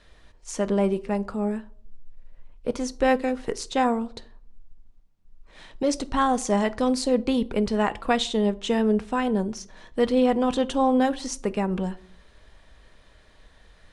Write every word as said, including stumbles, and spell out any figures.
said Lady Glencora. "It is Burgo Fitzgerald." Mister Palliser had gone so deep into that question of German finance that he had not at all noticed the gambler.